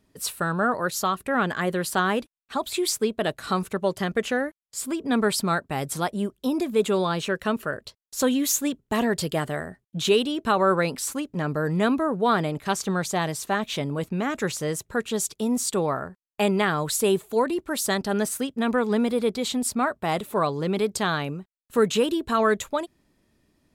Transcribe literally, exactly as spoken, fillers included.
It's firmer or softer on either side, helps you sleep at a comfortable temperature. Sleep Number smart beds let you individualize your comfort, so you sleep better together. J D Power ranks Sleep Number number one in customer satisfaction with mattresses purchased in-store. And now save forty percent on the Sleep Number limited edition smart bed for a limited time. For J D Power twenty